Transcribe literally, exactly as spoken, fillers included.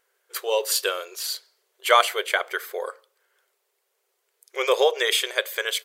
Twelve stones. Joshua chapter four. When the whole nation had finished